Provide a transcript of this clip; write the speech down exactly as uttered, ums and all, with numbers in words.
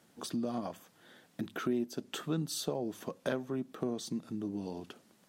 love and creates a twin soul for every person in the world.